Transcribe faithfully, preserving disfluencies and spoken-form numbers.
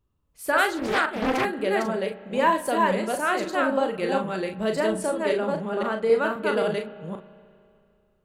साँझ में भजन गेलहुँ हले, बियाह सब में साँझ में बर गेलहुँ हले, भजन सब गेलहुँ महादेवक गेलहुँ हले।